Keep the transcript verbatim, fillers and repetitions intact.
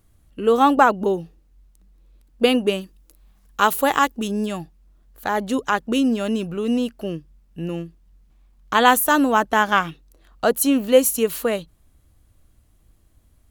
Loronggbagbo gbengben afue akpinyo faju akpinyo ni blunikun nu. Alassane Ouattara otimvlesiefue